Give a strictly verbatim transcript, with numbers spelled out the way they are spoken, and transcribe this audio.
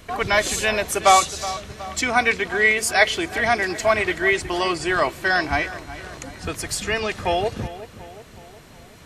Liquid nitrogen, it's about two hundred degrees, actually three hundred twenty degrees below zero Fahrenheit, so it's extremely cold.